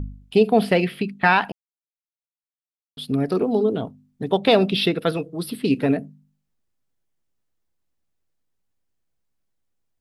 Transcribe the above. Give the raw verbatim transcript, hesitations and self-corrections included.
Quem consegue ficar... Não é todo mundo, não. Não é qualquer um que chega, faz um curso e fica, né?